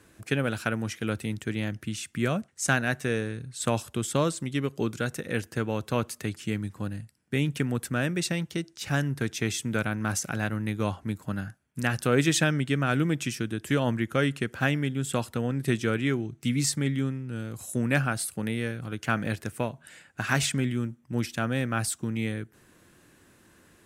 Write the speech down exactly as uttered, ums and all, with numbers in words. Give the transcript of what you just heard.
ممکنه بالاخره مشکلات اینطوری هم پیش بیاد. صنعت ساخت و ساز میگه به قدرت ارتباطات تکیه میکنه، به این که مطمئن بشن که چند تا چشم دارن مسئله رو نگاه میکنن. نتایجش هم میگه معلومه چی شده. توی آمریکایی که پنج میلیون ساختمان تجاری و دویست میلیون خونه هست، خونه حالا کم ارتفاع، و هشت میلیون مجتمع مسکونی